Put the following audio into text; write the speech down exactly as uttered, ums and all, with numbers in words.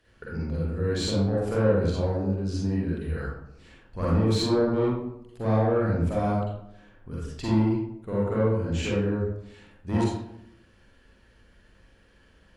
And the very simple fare is all that is needed here. Plenty of seal meat, flour, and fat, with tea, cocoa, and sugar. These